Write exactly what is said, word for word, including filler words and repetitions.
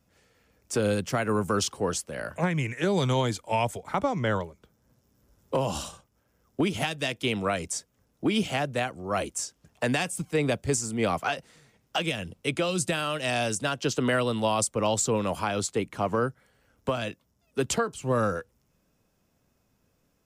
to try to reverse course there. I mean, Illinois is awful. How about Maryland? Oh, we had that game right. We had that right. And that's the thing that pisses me off. I, again, it goes down as not just a Maryland loss, but also an Ohio State cover. But the Terps were